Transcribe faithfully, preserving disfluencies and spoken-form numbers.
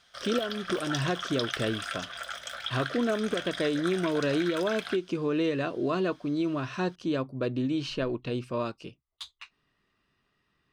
Kila mtu ana haki ya utaifa. Hakuna mtu atakayenyimwa uraia wake kiholela wala kunyimwa haki ya kubadilisha utaifa wake.